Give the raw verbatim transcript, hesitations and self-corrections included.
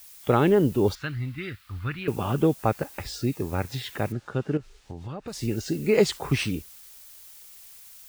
پرانین دوستن ہندِ ؤری وادو پتہٕ اسہِ سۭتۍ ورزش کرنہٕ خٲطرٕ واپس ینہٕ سۭتۍ گٔیہِ اسہِ خوشی۔